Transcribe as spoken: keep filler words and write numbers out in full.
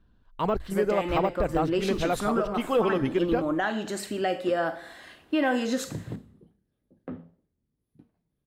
আমার কিনে দেওয়া খাবারটা ডাস্টবিনে ফেলা সাহস কি করে হলো ভিখারিটা? Now you just feel like you're, you know, you just